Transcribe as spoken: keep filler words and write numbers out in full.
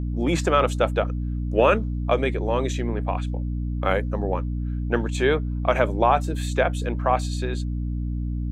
least amount of stuff done. One, I would make it long as humanly possible. All right, number one. Number two, I would have lots of steps and processes